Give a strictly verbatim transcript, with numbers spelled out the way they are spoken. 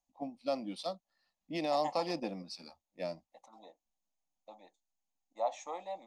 kum falan diyorsan yine Antalya derim mesela yani. E tabii. Tabii. Ya şöyle